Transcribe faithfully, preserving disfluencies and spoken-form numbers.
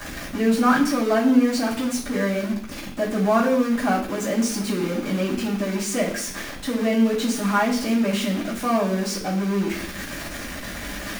It was not until eleven years after this period that the Waterloo Cup was instituted in eighteen thirty-six, to win which is the highest ambition of followers of the league.